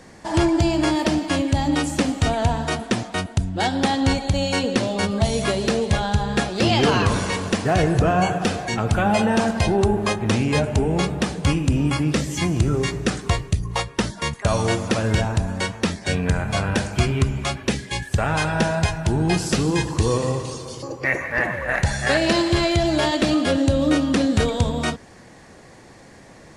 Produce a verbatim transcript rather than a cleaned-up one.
Dahil ba akala ko hindi ako iibig sa'yo? Ikaw pala ang aakit sa puso ko. Kaya ngayon laging gulong-gulong.